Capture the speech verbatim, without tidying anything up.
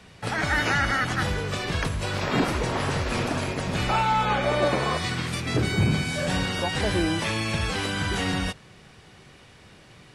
Gosta de